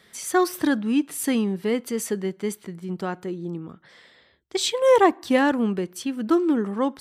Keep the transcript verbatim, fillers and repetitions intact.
ți s-au străduit să învețe să deteste din toată inima. Deși nu era chiar un bețiv, domnul Rob